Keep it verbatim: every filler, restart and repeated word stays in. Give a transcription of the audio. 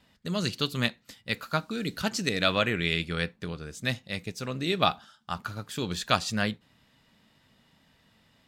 で、まず一つ目、え価格より価値で選ばれる営業へってことですね。え結論で言えば、あ価格勝負しかしない。